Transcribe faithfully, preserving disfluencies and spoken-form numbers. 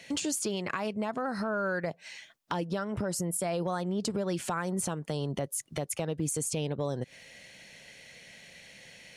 Interesting. I had never heard a young person say, well, I need to really find something that's that's going to be sustainable in the